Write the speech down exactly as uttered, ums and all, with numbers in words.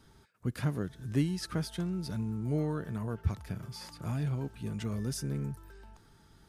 We covered these questions and more in our podcast. I hope you enjoy listening.